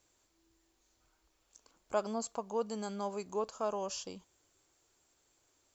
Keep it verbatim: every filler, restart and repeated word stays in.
прогноз погоды на новый год хороший